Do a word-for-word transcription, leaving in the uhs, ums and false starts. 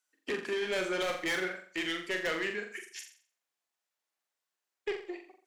que tiene una sola pierna y nunca camina.